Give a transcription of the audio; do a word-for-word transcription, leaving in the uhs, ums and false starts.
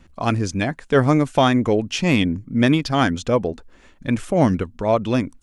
On his neck there hung a fine gold chain, many times doubled, and formed of broad length.